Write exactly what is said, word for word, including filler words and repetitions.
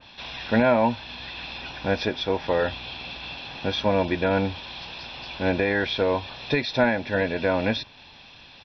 for now, that's it so far. This one will be done in a day or so. It takes time turning it down. This